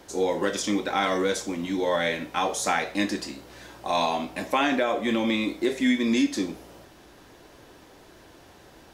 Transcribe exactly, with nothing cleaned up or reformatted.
or registering with the I R S when you are an outside entity, um, and find out, you know what I mean, if you even need to